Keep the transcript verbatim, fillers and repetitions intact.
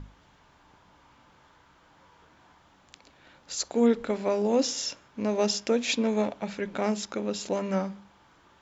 сколько волос на восточного африканского слона